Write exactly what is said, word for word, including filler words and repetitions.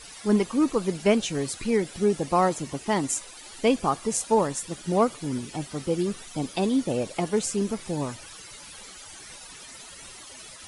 When the group of adventurers peered through the bars of the fence, they thought this forest looked more gloomy and forbidding than any they had ever seen before.